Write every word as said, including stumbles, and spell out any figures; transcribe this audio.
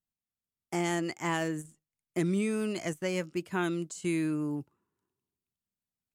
and as immune as they have become to